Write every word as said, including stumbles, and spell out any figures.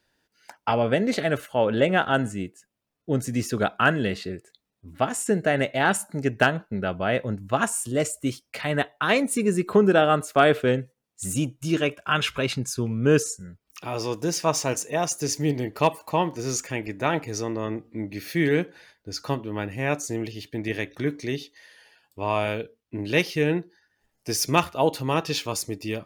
Aber wenn dich eine Frau länger ansieht und sie dich sogar anlächelt, was sind deine ersten Gedanken dabei und was lässt dich keine einzige Sekunde daran zweifeln, sie direkt ansprechen zu müssen? Also das, was als erstes mir in den Kopf kommt, das ist kein Gedanke, sondern ein Gefühl, das kommt in mein Herz, nämlich ich bin direkt glücklich, weil ein Lächeln, das macht automatisch was mit dir.